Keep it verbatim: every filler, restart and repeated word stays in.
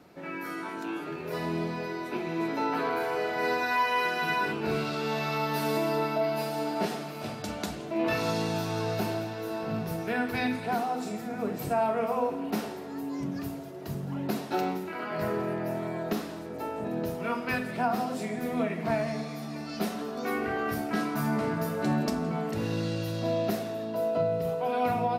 Never meant to cause you in sorrow. Never meant to cause you any pain.